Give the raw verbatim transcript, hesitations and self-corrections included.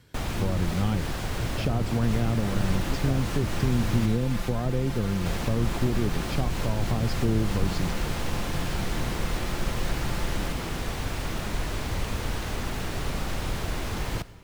Friday night. Shots rang out around ten fifteen p.m. Friday during the third quarter of the Choctaw High School versus